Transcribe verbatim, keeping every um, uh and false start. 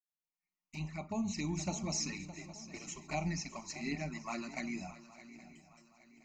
En Japón se usa su aceite, pero su carne se considera de mala calidad.